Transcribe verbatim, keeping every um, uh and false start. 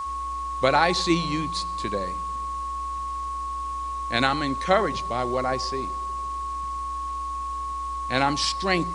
But I see you t- today. And I'm encouraged by what I see. And I'm strengthened